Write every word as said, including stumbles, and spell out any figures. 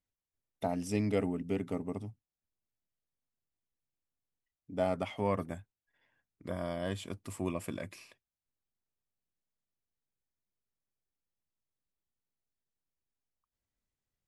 بتاع الزنجر والبرجر برضو. ده ده حوار ده. ده عشق الطفولة في الأكل.